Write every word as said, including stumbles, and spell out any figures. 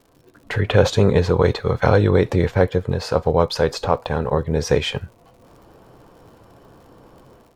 Tree testing is a way to evaluate the effectiveness of a website's top-down organization.